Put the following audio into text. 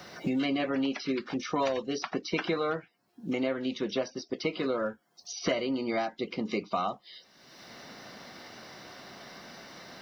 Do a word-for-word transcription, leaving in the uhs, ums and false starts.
You may never need to control this particular, you may never need to adjust this particular setting in your apt config file.